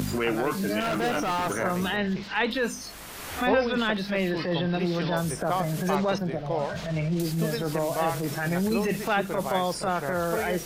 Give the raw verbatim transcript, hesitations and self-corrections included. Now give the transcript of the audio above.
That's the way it works. No, that's awesome. And I just, my husband and I just made a decision that we were done stuffing because it wasn't going to work. I mean, he was miserable every time. And we did flag football, soccer, ice